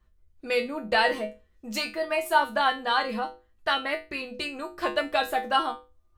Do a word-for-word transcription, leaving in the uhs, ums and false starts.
ਮੈਨੂੰ ਡਰ ਹੈ ਜੇਕਰ ਮੈਂ ਸਾਵਧਾਨ ਨਾ ਰਿਹਾ ਤਾਂ ਮੈਂ ਪੇਂਟਿੰਗ ਨੂੰ ਖ਼ਤਮ ਕਰ ਸਕਦਾ ਹਾਂ।